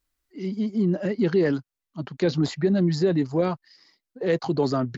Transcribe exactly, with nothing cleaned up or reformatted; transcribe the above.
irréels. En tout cas, je me suis bien amusé à les voir être dans un